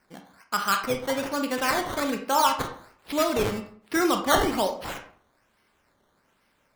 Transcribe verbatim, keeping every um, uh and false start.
a hot take for this one because I have so many thoughts floating through my brain hole.